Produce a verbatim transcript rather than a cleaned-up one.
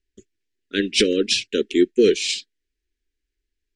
and George W. Bush.